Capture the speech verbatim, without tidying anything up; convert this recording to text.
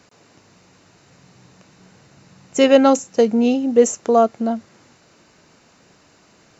девяносто дней бесплатно